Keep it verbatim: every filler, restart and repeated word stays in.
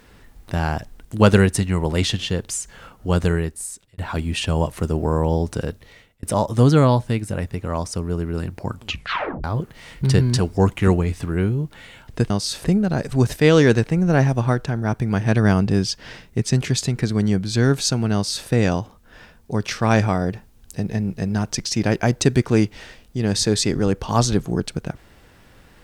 that whether it's in your relationships, whether it's in how you show up for the world, and it's all, those are all things that I think are also really, really important to try out, to, mm-hmm. to work your way through. The thing that I, with failure, the thing that I have a hard time wrapping my head around is, it's interesting because when you observe someone else fail or try hard and, and, and not succeed, I, I typically, you know, associate really positive words with that.